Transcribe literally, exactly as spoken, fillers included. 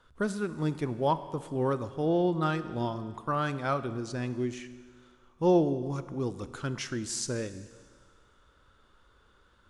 President Lincoln walked the floor the whole night long, crying out in his anguish, "Oh, what will the country say?"